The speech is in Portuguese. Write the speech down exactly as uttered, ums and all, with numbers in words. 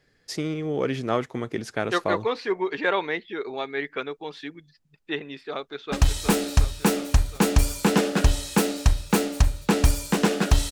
Sim, o original de como aqueles caras eu, falam. Eu consigo, geralmente, um americano eu consigo discernir se é uma pessoa... pessoa, pessoa, pessoa, pessoa.